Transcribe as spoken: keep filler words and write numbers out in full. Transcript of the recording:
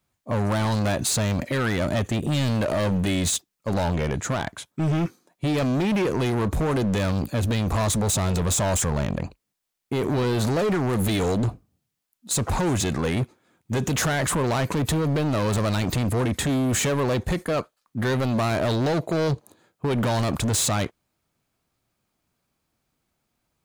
around that same area at the end of these elongated tracks. Mm-hmm. He immediately reported them as being possible signs of a saucer landing. It was later revealed, supposedly, that the tracks were likely to have been those of a nineteen forty-two Chevrolet pickup driven by a local who had gone up to the site.